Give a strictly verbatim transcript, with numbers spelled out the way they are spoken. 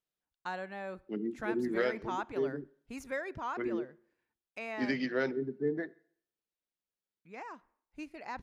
I don't know. He, Trump's very popular. He's very popular. He, and you think he'd run independent? Yeah, he could absolutely.